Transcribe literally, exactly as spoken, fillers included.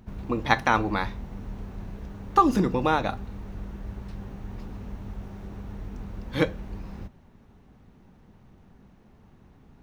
มึงแพ็คตามกูมาต้องสนุกมากๆอ่ะ